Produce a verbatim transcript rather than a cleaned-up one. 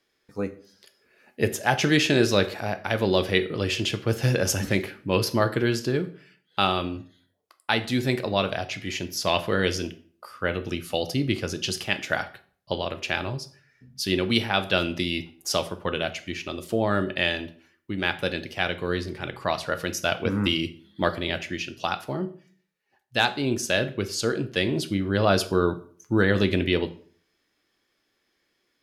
It's attribution is like, I, I have a love-hate relationship with it, as I think most marketers do. Um, I do think a lot of attribution software is incredibly faulty because it just can't track a lot of channels. So, you know, we have done the self-reported attribution on the form, and we map that into categories and kind of cross-reference that with mm. the marketing attribution platform. That being said, with certain things, we realize we're rarely going to be able